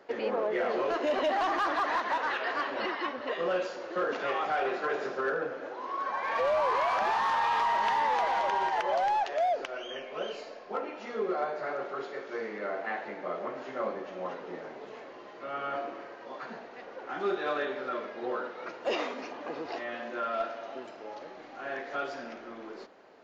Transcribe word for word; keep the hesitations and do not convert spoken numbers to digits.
Yeah, well, well, let's first get Tyler Christopher. And, uh, Nicholas. When did you, uh, Tyler, first get the uh, acting bug? When did you know that you wanted to be an actor? Uh, well, I moved to L A because I was bored. And uh, I had a cousin who was